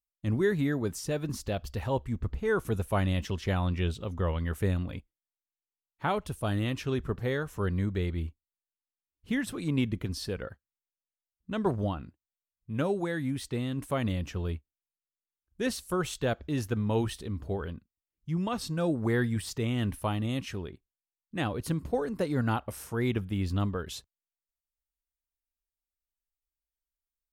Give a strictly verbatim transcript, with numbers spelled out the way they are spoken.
and we're here with seven steps to help you prepare for the financial challenges of growing your family. How to financially prepare for a new baby. Here's what you need to consider. Number one, know where you stand financially. This first step is the most important. You must know where you stand financially. Now, it's important that you're not afraid of these numbers.